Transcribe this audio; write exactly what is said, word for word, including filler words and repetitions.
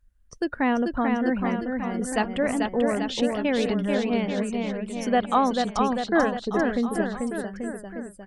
the crown upon her head, the scepter and orb she carried in her hand, so that all should take her for the princess.